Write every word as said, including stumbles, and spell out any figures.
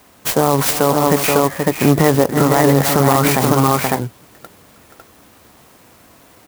Slow, still, pitch, slow, pitch and pivot, providing some motion, motion.